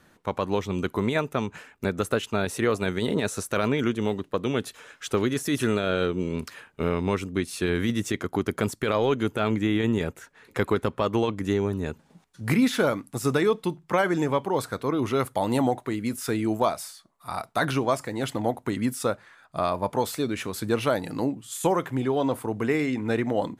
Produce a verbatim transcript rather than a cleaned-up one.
по подложным документам. Это достаточно серьезное обвинение. Со стороны люди могут подумать, что вы действительно, может быть, видите какую-то конспирологию там, где ее нет, какой-то подлог, где его нет. Гриша задает тут правильный вопрос, который уже вполне мог появиться и у вас. А также у вас, конечно, мог появиться а, вопрос следующего содержания. Ну, сорок миллионов рублей на ремонт.